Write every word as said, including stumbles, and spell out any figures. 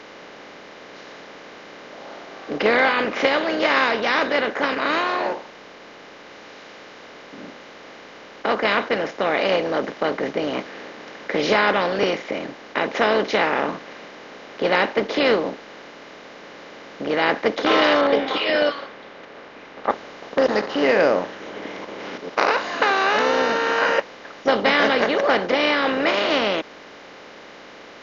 Girl, I'm telling y'all, y'all better come on. Okay, I'm finna start adding motherfuckers then. Because y'all don't listen. I told y'all, get out the queue. Get out the queue. The queue. In the queue. Savannah, you a damn man.